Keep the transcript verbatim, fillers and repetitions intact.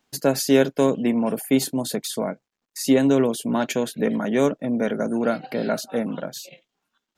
Está cierto dimorfismo sexual, siendo los machos de mayor envergadura que las hembras.